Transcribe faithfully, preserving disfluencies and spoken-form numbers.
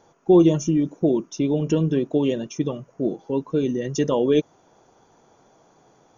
构建数据库提供针对构建的驱动库和可以连接到微